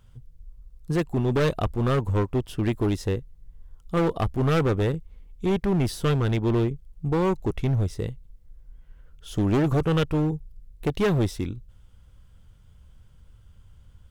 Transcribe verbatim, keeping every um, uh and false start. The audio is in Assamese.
যে কোনোবাই আপোনাৰ ঘৰটোত চুৰি কৰিছে আৰু আপোনাৰ বাবে এইটো নিশ্চয় মানিবলৈ বৰ কঠিন হৈছে। চুৰিৰ ঘটনাটো কেতিয়া হৈছিল?